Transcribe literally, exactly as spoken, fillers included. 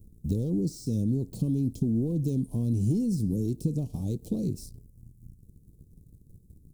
there was Samuel coming toward them on his way to the high place.